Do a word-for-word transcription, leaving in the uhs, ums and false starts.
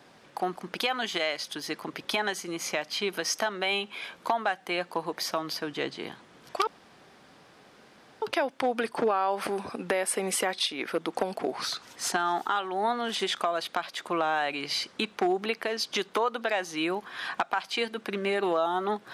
com, com pequenos gestos e com pequenas iniciativas, também combater a corrupção no seu dia a dia. Qual que é o público-alvo dessa iniciativa, do concurso? São alunos de escolas particulares e públicas de todo o Brasil. A partir do primeiro ano,